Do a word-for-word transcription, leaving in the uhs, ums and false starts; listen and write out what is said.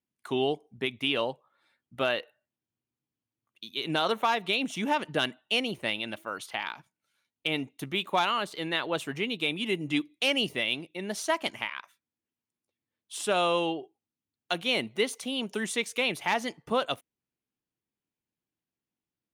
Cool, big deal. But in the other five games, you haven't done anything in the first half. And to be quite honest, in that West Virginia game, you didn't do anything in the second half. So, again, this team through six games hasn't put a